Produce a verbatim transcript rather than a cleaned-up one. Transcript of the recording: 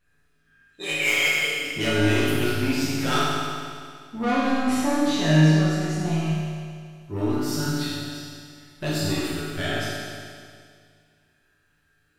E além de música. Roland Sanchez was his name. Roland Sanchez. That's a name for the past.